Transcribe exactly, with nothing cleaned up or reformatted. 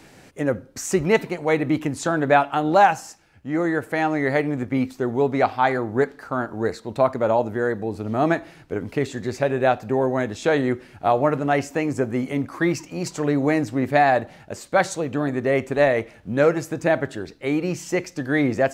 in a significant way to be concerned about unless you or your family are heading to the beach. There will be a higher rip current risk. We'll talk about all the variables in a moment, but in case you're just headed out the door, I wanted to show you uh, one of the nice things of the increased easterly winds we've had, especially during the day today. Notice the temperatures, eighty-six degrees. That's